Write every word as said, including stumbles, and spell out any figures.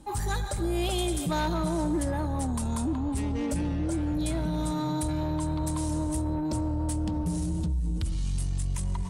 khắc ghi vào lòng nhau.